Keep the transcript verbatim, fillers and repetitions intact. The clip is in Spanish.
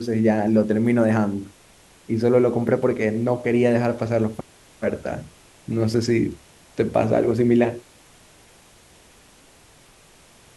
entonces ya lo termino dejando. Y solo lo compré porque no quería dejar pasar la oferta. No sé si te pasa algo similar.